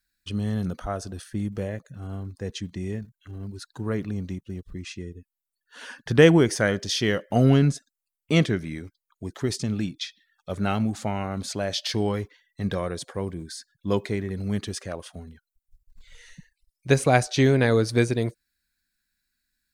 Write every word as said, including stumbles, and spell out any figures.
and the positive feedback um, that you did uh, was greatly and deeply appreciated. Today, we're excited to share Owen's interview with Kristen Leach of Namu Farm slash Choi and Daughters Produce, located in Winters, California. This last June, I was visiting